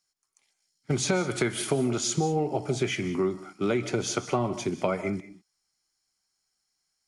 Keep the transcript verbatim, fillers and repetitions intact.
Conservatives formed a small opposition group later supplanted by Indian